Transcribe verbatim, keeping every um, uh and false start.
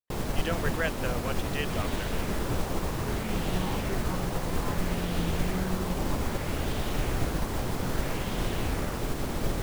You don't regret, though, what you did, Doctor.